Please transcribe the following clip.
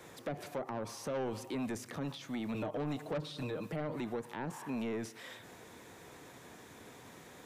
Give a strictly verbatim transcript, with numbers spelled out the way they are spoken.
respect for ourselves in this country when the only question apparently worth asking is,